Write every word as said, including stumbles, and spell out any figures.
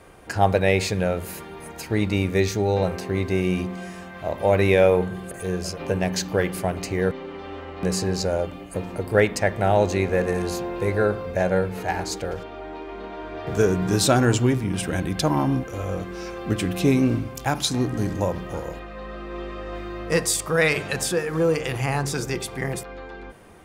Combination of three D visual and three D uh, audio is the next great frontier. This is a, a, a great technology that is bigger, better, faster. The designers we've used, Randy Tom, uh, Richard King, absolutely love Auro. It's great. It's, it really enhances the experience.